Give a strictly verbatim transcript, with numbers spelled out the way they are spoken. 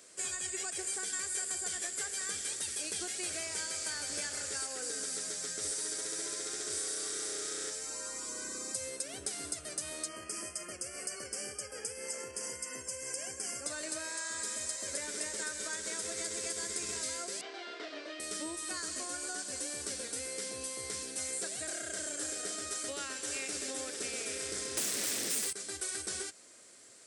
Yang ada di pojok sana, sana, sana dan sana. Ikuti gaya Alta biar gaul. Kembali buat pria-pria tampan yang punya tiket hati galau. Buka mulut. Seger. Wangi muni.